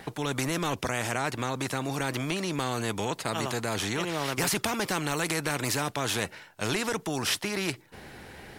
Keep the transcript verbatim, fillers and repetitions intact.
Pole by nemal prehrať, mal by tam uhrať minimálne bod, aby ano, teda žil. Ja si pamätám na legendárny zápas, že Liverpool štyri,